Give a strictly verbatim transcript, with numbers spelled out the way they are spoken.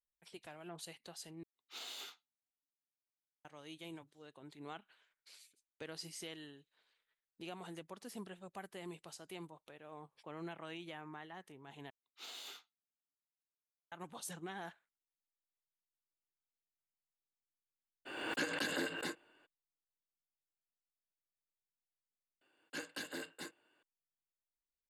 practicar baloncesto hace la rodilla y no pude continuar. Pero sí sé el, digamos, el deporte siempre fue parte de mis pasatiempos, pero con una rodilla mala, te imaginas, no puedo hacer nada.